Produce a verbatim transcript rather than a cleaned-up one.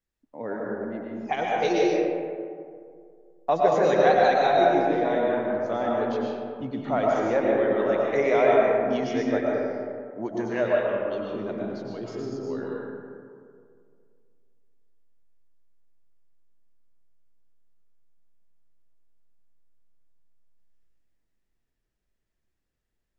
Or, I mean, have faith. I was going to say, like, I, I, I use A I in design, which you could probably see everywhere, but, like, A I music, like, what, does it have, like, really clean up those voices, or?